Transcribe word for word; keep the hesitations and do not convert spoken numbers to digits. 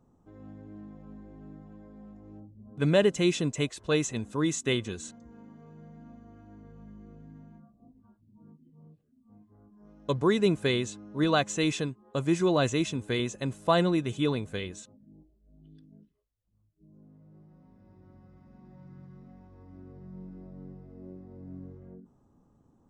The meditation takes place in three stages. A breathing phase, relaxation, a visualization phase, and finally the healing phase.